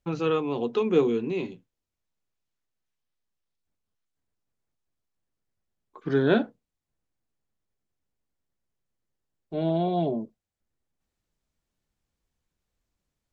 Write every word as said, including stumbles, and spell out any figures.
한 사람은 어떤 배우였니? 그래? 어,